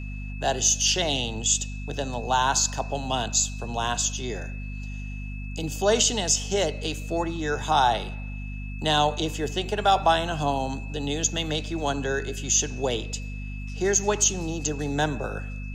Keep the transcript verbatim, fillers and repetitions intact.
that has changed within the last couple months from last year. Inflation has hit a forty-year high. Now, if you're thinking about buying a home, the news may make you wonder if you should wait. Here's what you need to remember.